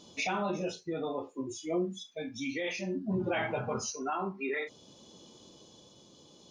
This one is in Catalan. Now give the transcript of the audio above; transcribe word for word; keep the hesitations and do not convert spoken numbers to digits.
deixant la gestió de les funcions que exigeixen un tracte personal directe.